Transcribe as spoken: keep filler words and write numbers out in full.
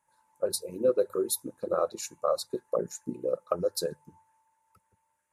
Als einer der größten kanadischen Basketballspieler aller Zeiten.